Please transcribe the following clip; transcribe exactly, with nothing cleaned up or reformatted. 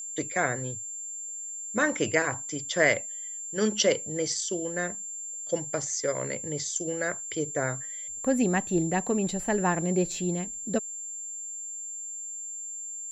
i cani, ma anche i gatti, cioè non c'è nessuna compassione, nessuna pietà. Così Matilda comincia a salvarne decine.